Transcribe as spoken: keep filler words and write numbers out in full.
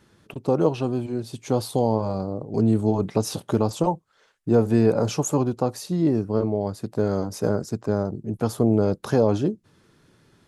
Tout à l'heure, j'avais vu une situation euh, au niveau de la circulation. Il y avait un chauffeur de taxi, et vraiment, c'était un- c'est un- c'était un- une personne euh, très âgée.